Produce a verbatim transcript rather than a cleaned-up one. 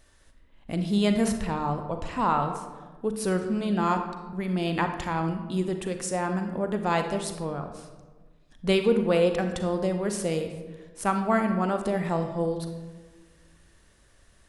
And he and his pal or pals would certainly not remain uptown either to examine or divide their spoils. They would wait until they were safe, somewhere in one of their hellholes,